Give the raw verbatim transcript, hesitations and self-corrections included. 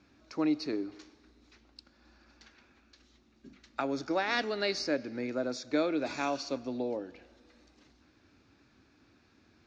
twenty-two. I was glad when they said to me, let us go to the house of the Lord.